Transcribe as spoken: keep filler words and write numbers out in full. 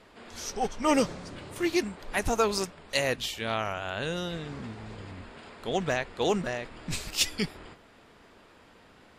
Oh, no, no! Freaking... I thought that was an edge. Alright. Uh, going back, going back.